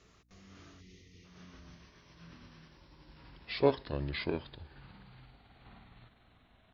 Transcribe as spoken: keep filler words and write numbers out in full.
Шахта, а не шахта.